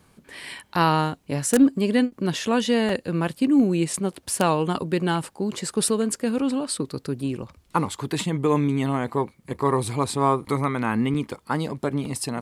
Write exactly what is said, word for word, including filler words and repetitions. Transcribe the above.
A já jsem někde našla, že Martinů ji snad psal na objednávku Československého rozhlasu toto dílo. Ano, skutečně bylo míněno jako, jako rozhlasová, to znamená, není to ani operní inscenace,